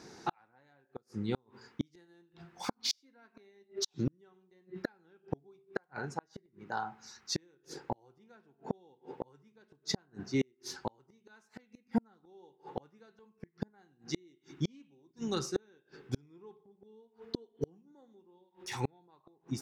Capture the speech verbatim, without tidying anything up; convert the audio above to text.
알아야 할 것은요. 이제는 확실하게 점령된 땅을 보고 있다라는 사실입니다. 즉 어디가 좋고 어디가 좋지 않은지, 어디가 살기 편하고 어디가 좀 불편한지 이 모든 것을 눈으로 보고 또 온몸으로 경험하고 있습니다.